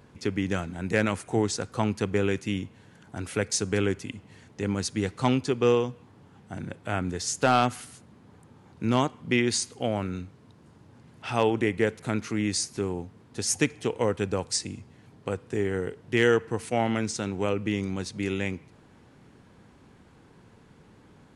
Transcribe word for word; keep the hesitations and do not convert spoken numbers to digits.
to be done. And then, of course, accountability and flexibility. They must be accountable, and um, the staff, not based on how they get countries to, to stick to orthodoxy, but their, their performance and well-being must be linked